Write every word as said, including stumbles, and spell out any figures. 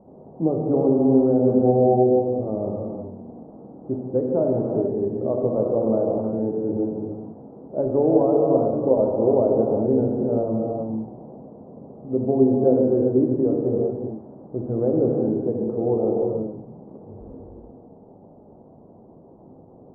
not joining in around the ball, um, just spectating the T Cs. I thought they dominated on clearances, and as always, well, as always at the minute, um, the ball used out of D C C, I think, was horrendous in the second quarter.